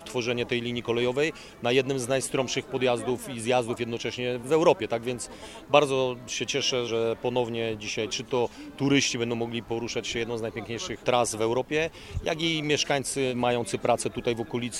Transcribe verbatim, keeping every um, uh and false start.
tworzenie tej linii kolejowej na jednym z najstromszych podjazdów i zjazdów jednocześnie w Europie. Tak więc bardzo się cieszę, że ponownie dzisiaj czy to turyści będą mogli poruszać się jedną z najpiękniejszych tras w Europie, jak i mieszkańcy mający pracę tutaj w okolicy